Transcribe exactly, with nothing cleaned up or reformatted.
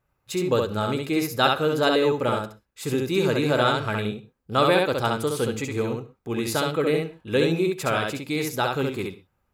ची बदनामी केस दाखल जाले उपरांत श्रुती हरिहरान हांणी नव्या कथांचो संच घेवन पुलिसांकडेन लैंगीक छळाची केस दाखल केली.